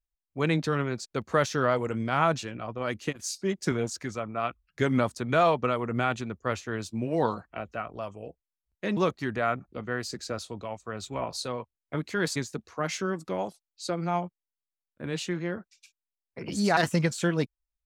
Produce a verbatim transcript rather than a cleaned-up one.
winning tournaments, the pressure I would imagine, although I can't speak to this because I'm not good enough to know, but I would imagine the pressure is more at that level. And look, your dad, a very successful golfer as well. So I'm curious, is the pressure of golf somehow an issue here? Yeah, I think it's certainly